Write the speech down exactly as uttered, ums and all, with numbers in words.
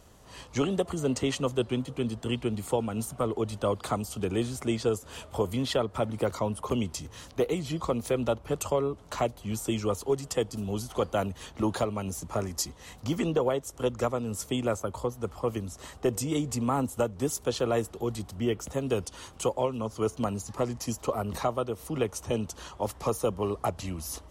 During the presentation of the twenty twenty-three twenty-four municipal audit outcomes to the legislature's Provincial Public Accounts Committee, the A G confirmed that petrol card usage was audited in Moses Kotane local municipality. Given the widespread governance failures across the province, the D A demands that this specialized audit be extended to all Northwest municipalities to uncover the full extent of possible abuse.